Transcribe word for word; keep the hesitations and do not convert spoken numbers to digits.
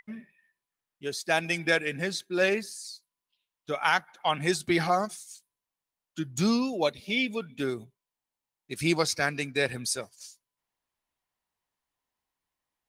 You're standing there in his place to act on his behalf, to do what he would do if he was standing there himself.